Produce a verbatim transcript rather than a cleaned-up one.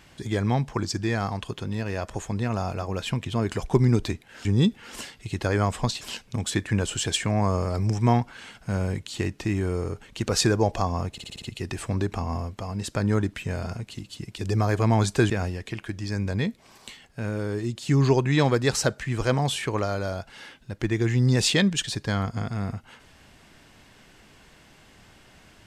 également pour les aider à entretenir et à approfondir la, la relation qu'ils ont avec leur communauté unie et qui est arrivée en France. Donc c'est une association, euh, un mouvement euh, qui a été, euh, qui est passé d'abord par, qui, qui, qui a été fondé par, par un Espagnol et puis euh, qui, qui, qui a démarré vraiment aux États-Unis il y a quelques dizaines d'années. Euh, et qui aujourd'hui, on va dire, s'appuie vraiment sur la, la, la pédagogie ignatienne, puisque c'était un, un,